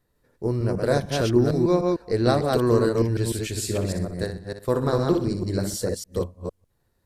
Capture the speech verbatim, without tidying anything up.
Un braccia lungo e l'altro lo raggiunge successivamente, formando quindi l'assetto.